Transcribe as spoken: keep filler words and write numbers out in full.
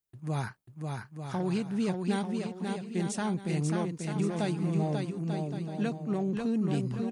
ว่าว่าเขาเฮ็ดเวียกนักเป็นสร้างแปลงรถอยู่ใต้อุโมงค์ลึกลงพื้นดิน